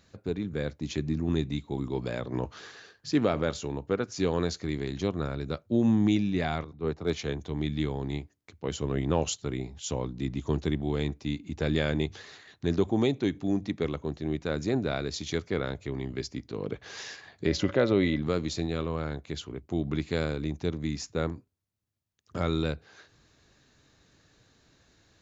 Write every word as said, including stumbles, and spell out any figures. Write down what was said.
per il vertice di lunedì col governo. Si va verso un'operazione, scrive il giornale, da un miliardo e trecento milioni, che poi sono i nostri soldi di contribuenti italiani. Nel documento i punti per la continuità aziendale, si cercherà anche un investitore. E sul caso Ilva vi segnalo anche su Repubblica l'intervista al